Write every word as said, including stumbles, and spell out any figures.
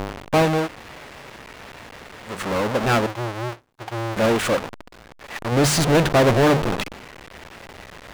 final flow, but now very fertile. And this is meant by the Horn of Plenty.